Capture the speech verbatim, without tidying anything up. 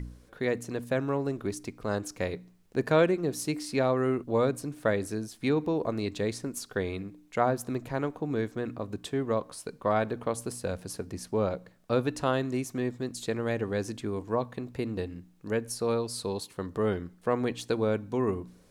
creates an ephemeral linguistic landscape. The coding of six Yaru words and phrases viewable on the adjacent screen drives the mechanical movement of the two rocks that grind across the surface of this work. Over time, these movements generate a residue of rock and pindon, red soil sourced from Broome, from which the word buru.